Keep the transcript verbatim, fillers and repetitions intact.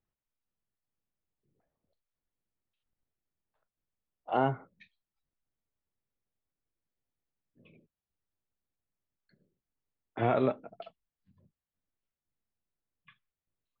Ah, ah, la-